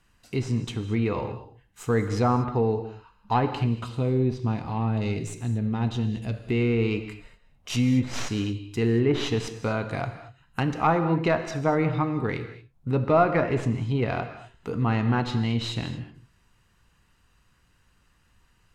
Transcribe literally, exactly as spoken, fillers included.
isn't real. For example, I can close my eyes and imagine a big, juicy, delicious burger, and I will get very hungry. The burger isn't here, but my imagination.